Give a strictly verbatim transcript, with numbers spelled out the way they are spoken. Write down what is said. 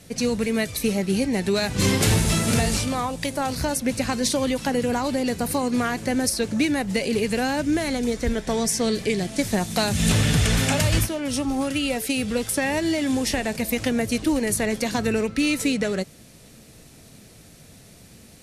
أبرمت في هذه الندوة. مجمع القطاع الخاص باتحاد الشغل يقرر العودة إلى التفاوض مع التمسك بمبدأ الإضراب ما لم يتم التوصل إلى اتفاق. رئيس الجمهورية في بروكسل للمشاركة في قمة تونس الاتحاد الأوروبي في دورة